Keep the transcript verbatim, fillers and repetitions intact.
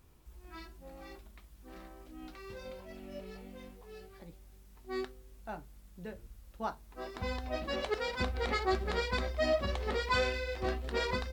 Allez. Un, deux, trois.